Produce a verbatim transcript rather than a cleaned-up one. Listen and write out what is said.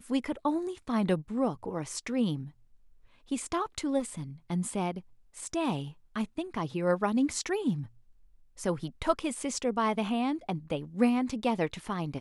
If we could only find a brook or a stream. He stopped to listen and said, "Stay, I think I hear a running stream." So he took his sister by the hand and they ran together to find it.